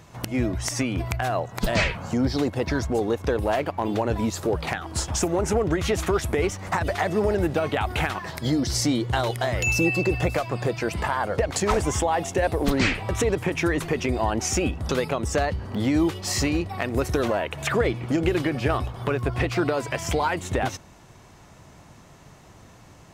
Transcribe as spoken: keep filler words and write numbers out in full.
U C L A. Usually pitchers will lift their leg on one of these four counts. So when someone reaches first base, have everyone in the dugout count U C L A. See if you can pick up a pitcher's pattern. Step two is the slide step read. Let's say the pitcher is pitching on C. So they come set, U, C, and lift their leg. It's great, you'll get a good jump. But if the pitcher does a slide step,